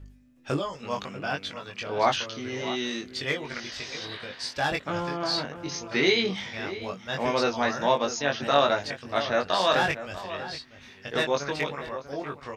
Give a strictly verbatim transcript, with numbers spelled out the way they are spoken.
Hello and welcome back to another Java. Eu acho que Today we're going to be taking a look at static methods. Ah, Stay é uma das mais novas, assim, acho da hora. Acho ela da hora. Eu gosto muito.